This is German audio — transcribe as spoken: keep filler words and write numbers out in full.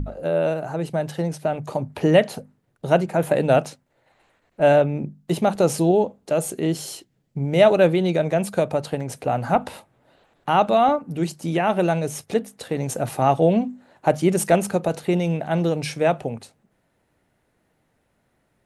äh, habe ich meinen Trainingsplan komplett radikal verändert. Ähm, ich mache das so, dass ich mehr oder weniger einen Ganzkörpertrainingsplan habe, aber durch die jahrelange Split-Trainingserfahrung hat jedes Ganzkörpertraining einen anderen Schwerpunkt.